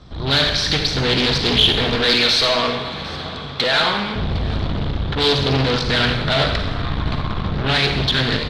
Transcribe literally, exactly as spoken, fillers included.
Left skips the radio station and the radio song. Down pulls the windows down. Up, right, and turn it